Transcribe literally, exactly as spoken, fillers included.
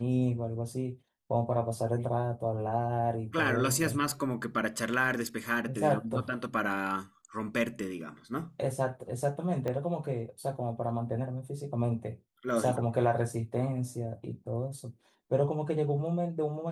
o algo así, como para pasar el rato, hablar y Claro, todo lo hacías eso. más como que para charlar, despejarte, digamos, no Exacto, tanto para romperte, digamos, ¿no? exact, exactamente, era como que, o sea, como para mantenerme físicamente, o sea, Lógico. como que la resistencia y todo eso. Pero como que llegó un momento, un momento